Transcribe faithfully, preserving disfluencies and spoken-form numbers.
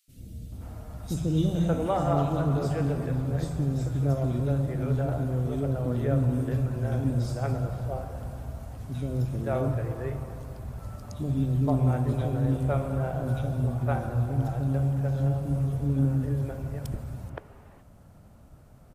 نسأل الله عز وجل بأسمائه وصفاته العلى أن يوفقنا وإياكم بالعلم النافع والعمل الصالح والدعوة إليه. اللهم علمنا ما ينفعنا وانفعنا بما علمتنا علما ينفعنا.